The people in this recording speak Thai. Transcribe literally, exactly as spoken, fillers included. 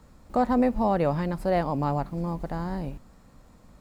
ก็ถ้าไม่พอเดี๋ยวให้นักแสดงออกมาวัดข้างนอกก็ได้